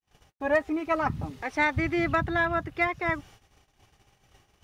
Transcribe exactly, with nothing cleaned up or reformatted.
तो रेसिंग के लागत। अच्छा दीदी बतलाओ तो क्या क्या